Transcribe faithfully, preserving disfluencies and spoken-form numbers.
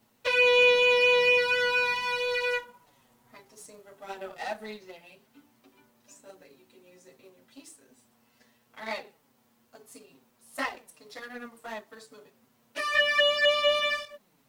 Practicing vibrato every day so that you can use it in your pieces. All right, let's see. Sides, concerto number five, first movement.